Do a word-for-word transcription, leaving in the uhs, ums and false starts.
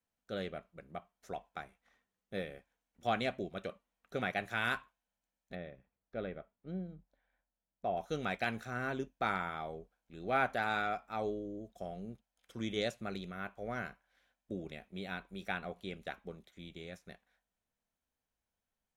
ก็เลยแบบเหมือนแบบฟลอปไปเออพอเนี้ยปู่มาจดเครื่องหมายการค้าเออก็เลยแบบอืมต่อเครื่องหมายการค้าหรือเปล่าหรือว่าจะเอาของ ทรี ดี เอส มารีมาสเพราะว่าปู่เนี่ยมีอาจมีการเอาเกมจากบน ทรี ดี เอส เนี่ย